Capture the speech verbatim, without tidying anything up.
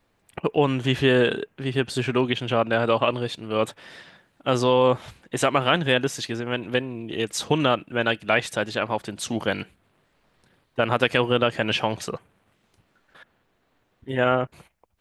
und wie viel, wie viel psychologischen Schaden der halt auch anrichten wird. Also, ich sag mal rein realistisch gesehen, wenn, wenn jetzt hundert Männer gleichzeitig einfach auf den zurennen, dann hat der Gorilla keine Chance. Ja,